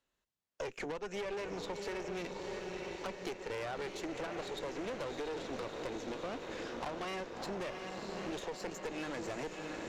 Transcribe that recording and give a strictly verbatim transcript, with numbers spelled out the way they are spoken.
E, Küba'da diğerlerinin sosyalizmi hak getire ya. Belki Çin falan da sosyalizm değil de o görüyorsun kapitalizmi falan. Almanya için de sosyalist denilemez yani. Hep